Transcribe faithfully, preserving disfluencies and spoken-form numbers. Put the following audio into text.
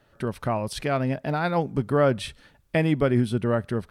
of college scouting. And I don't begrudge anybody who's a director of